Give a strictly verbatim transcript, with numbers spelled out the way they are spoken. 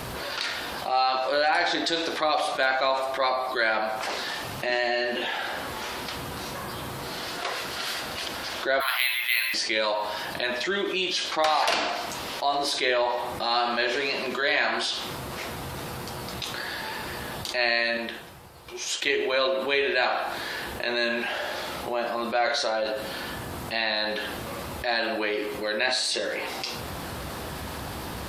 Uh, I actually took the props back off the prop grab and grabbed my handy dandy scale and threw each prop on the scale, uh, measuring it in grams, and weighed it out, and then went on the back side and added weight where necessary.